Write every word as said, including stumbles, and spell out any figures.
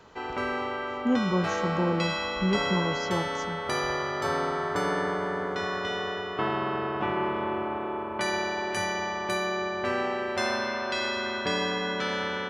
Нет больше боли, нет мое сердце.